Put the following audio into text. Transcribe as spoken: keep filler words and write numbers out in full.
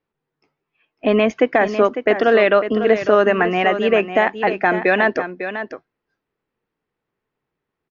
En este caso, en este Petrolero caso, ingresó de manera, ingresó de manera directa, directa al campeonato. Al campeonato.